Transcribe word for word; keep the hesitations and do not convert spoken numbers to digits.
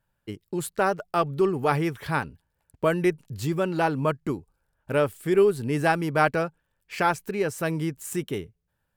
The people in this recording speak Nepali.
उस्ताद अब्दुल वाहिद खान, पण्डित जीवनलाल मट्टू र फिरोज निजामीबाट शास्त्रीय सङ्गीत सिके।